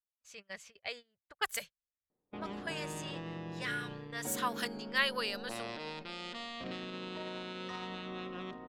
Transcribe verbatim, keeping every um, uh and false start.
ꯁꯤꯡ ꯑꯁꯤ ꯑꯩ ꯇꯨꯀꯠꯆꯩ꯫ ꯃꯈꯣꯏ ꯑꯁꯤ ꯌꯥꯝꯅ ꯁꯥꯎꯍꯟꯅꯤꯡꯉꯥꯏ ꯑꯣꯏ ꯑꯃꯁꯨꯡ